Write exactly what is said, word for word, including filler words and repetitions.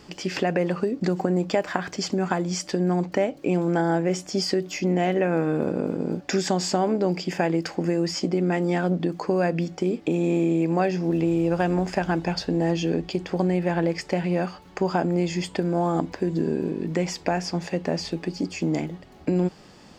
collectif La Belle Rue. Donc on est quatre artistes muralistes nantais et on a investi ce tunnel euh, tous ensemble. Donc il fallait trouver aussi des manières de cohabiter. Et moi je voulais vraiment faire un personnage qui est tourné vers l'extérieur pour amener justement un peu de, d'espace en fait à ce petit tunnel. Donc,